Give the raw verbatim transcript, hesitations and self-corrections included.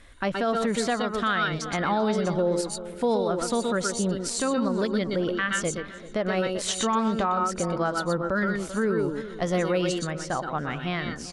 I fell, I fell through, through several times, and always into holes full of sulfurous steam so malignantly acid that my strong dogskin gloves were burned through as I raised myself on my hands.